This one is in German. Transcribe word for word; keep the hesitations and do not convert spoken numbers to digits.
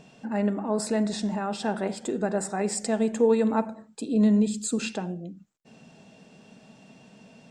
einem ausländischen Herrscher Rechte über das Reichsterritorium ab, die ihnen nicht zustanden.